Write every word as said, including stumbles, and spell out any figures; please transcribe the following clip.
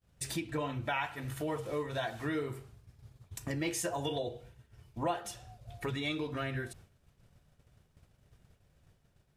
keep going back and forth over that groove, it makes it a little rut for the angle grinder.